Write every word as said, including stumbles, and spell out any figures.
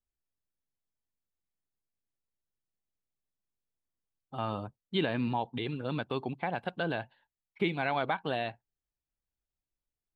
Ờ, với lại một điểm nữa mà tôi cũng khá là thích đó là khi mà ra ngoài Bắc là